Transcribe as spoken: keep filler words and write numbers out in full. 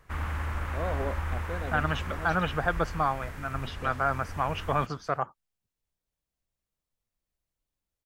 اه هو حرفيا انا مش ب... انا مش بحب اسمعه يعني، انا مش ما, ما اسمعوش خالص بصراحه.